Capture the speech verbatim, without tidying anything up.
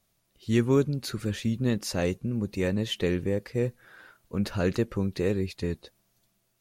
Hier wurden zu verschiedenen Zeiten moderne Stellwerke und Haltepunkte errichtet.